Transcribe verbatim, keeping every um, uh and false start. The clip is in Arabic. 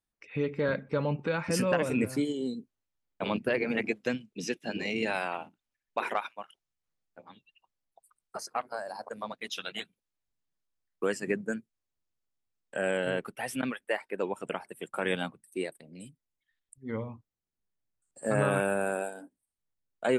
هي ك... كمنطقة بس انت حلوة عارف ان في ولا؟ منطقه جميله جدا، ميزتها ان هي بحر احمر. تمام. اسعارها لحد ما ما كانتش غاليه، كويسه جدا. آه كنت حاسس ان انا مرتاح كده واخد راحتي في القريه اللي انا كنت فيها، فاهمني؟ ايوه. انا آه. ايوه.